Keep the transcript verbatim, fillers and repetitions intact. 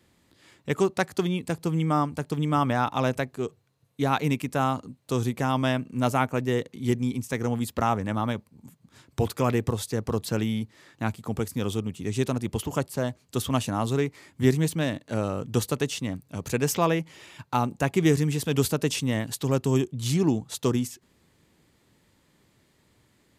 Jako tak to, vní, tak to vnímám, tak to vnímám já, ale tak já i Nikita to říkáme na základě jedné instagramové zprávy. Nemáme podklady prostě pro celý nějaký komplexní rozhodnutí. Takže je to na té posluchačce, to jsou naše názory. Věřím, že jsme uh, dostatečně uh, předeslali a taky věřím, že jsme dostatečně z tohletoho dílu Stories